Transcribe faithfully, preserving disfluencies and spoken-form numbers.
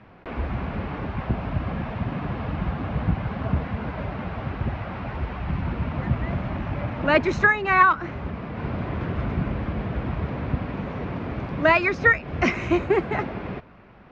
Let your string out. Let your string.